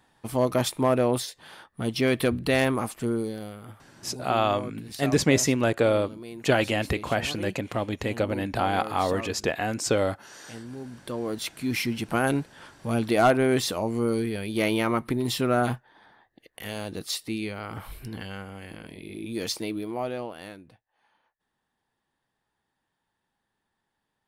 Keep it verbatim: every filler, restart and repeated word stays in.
forecast models. Majority of them after. Uh, um, and this may seem like a gigantic question that can probably take up an entire hour just to answer. And move towards Kyushu, Japan, while the others over uh, Yaeyama Peninsula. Uh, that's the uh, uh, U S Navy model, and